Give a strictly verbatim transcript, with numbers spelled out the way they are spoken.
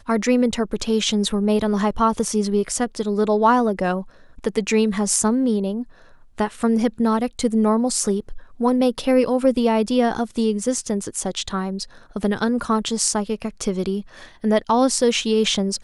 Our dream interpretations were made on the hypotheses we accepted a little while ago, that the dream has some meaning, that from the hypnotic to the normal sleep, one may carry over the idea of the existence at such times of an unconscious psychic activity, and that all associations